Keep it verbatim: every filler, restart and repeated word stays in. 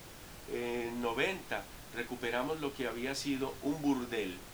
noventa recuperamos lo que había sido un burdel.